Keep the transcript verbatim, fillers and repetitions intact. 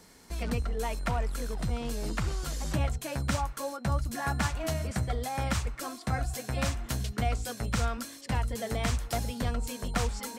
Connected like artists to the fans. A cat's cake walk or a ghost blind biting. It's the last that comes first again. Blast of the drum, sky to the land. After the young see the ocean.